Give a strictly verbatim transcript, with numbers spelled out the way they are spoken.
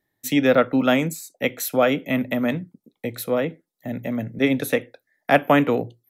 See, there are two lines, X Y and M N, X Y and M N. They intersect at point O.